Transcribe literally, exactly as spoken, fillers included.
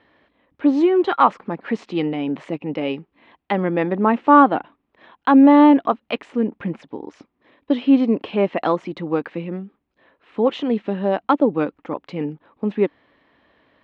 Presumed to ask my Christian name the second day, and remembered my father, a man of excellent principles, but he didn't care for Elsie to work for him. Fortunately for her, other work dropped in once we had